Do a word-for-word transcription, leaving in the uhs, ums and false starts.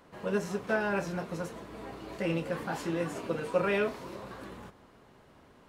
puedes aceptar, haces unas cosas técnicas fáciles con el correo